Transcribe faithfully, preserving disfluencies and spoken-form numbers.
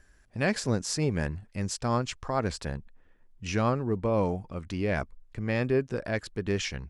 An excellent seaman and staunch Protestant, Jean Ribaut of Dieppe, commanded the expedition.